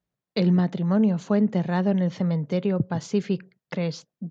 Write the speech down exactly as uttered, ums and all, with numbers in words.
El matrimonio fue enterrado en el cementerio Pacific Crest